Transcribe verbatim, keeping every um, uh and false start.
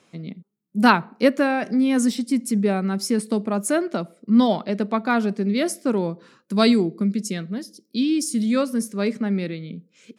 Да, это не защитит тебя на все сто процентов, но это покажет инвестору твою компетентность и серьезность твоих намерений.